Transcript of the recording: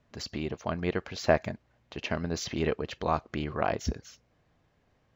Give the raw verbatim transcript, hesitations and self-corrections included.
the speed of one meter per second, determine the speed at which block B rises.